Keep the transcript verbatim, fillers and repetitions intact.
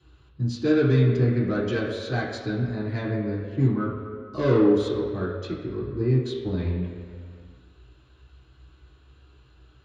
instead of being taken by Jeff Saxton and having the humor oh so articulately explained.